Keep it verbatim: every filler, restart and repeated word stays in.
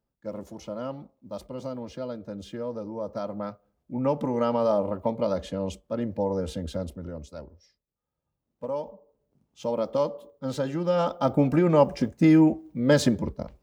que reforçarem després d'anunciar la intenció de dur a terme un nou programa de recompra d'accions per import de cinc-cents milions d'euros. Però, sobretot, ens ajuda a complir un objectiu més important,